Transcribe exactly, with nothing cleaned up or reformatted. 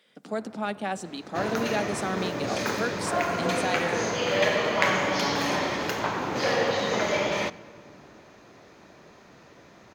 Support the podcast and be part of the We Got This Army and get all the perks like an insider.